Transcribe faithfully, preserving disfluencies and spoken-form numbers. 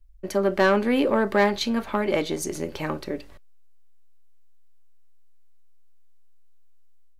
until a boundary or a branching of hard edges is encountered.